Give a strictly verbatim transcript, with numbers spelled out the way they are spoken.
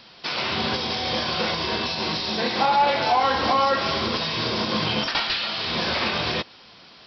Say hi, arch, arch.